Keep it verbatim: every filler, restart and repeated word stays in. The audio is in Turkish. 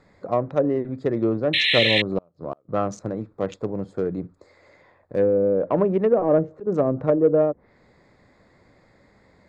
Antalya'yı bir kere gözden çıkarmamız lazım abi. Ben sana ilk başta bunu söyleyeyim. Ee, ama yine de araştırırız Antalya'da